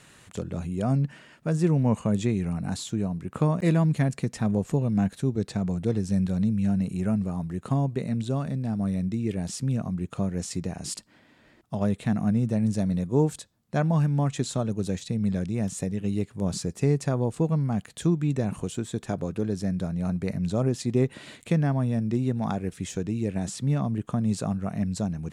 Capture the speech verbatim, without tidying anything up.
عبداللهیان وزیر امور خارجه ایران از سوی آمریکا اعلام کرد که توافق مکتوب تبادل زندانی میان ایران و آمریکا به امضای نمایندگی رسمی آمریکا رسیده است. آقای کنعانی در این زمینه گفت در ماه مارس سال گذشته میلادی از طریق یک واسطه توافق مکتوبی در خصوص تبادل زندانیان به امضا رسیده که نماینده معرفی شده رسمی آمریکا نیز آن را امضا نموده